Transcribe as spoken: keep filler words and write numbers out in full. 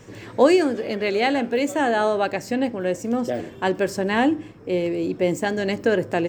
Hoy en realidad la empresa ha dado vacaciones, como lo decimos, claro, al personal eh, y pensando en esto de restablecer